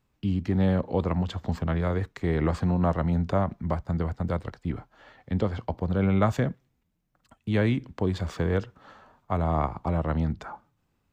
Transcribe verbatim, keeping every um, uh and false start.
y tiene otras muchas funcionalidades que lo hacen una herramienta bastante, bastante atractiva. Entonces os pondré el enlace y ahí podéis acceder a la, a la herramienta.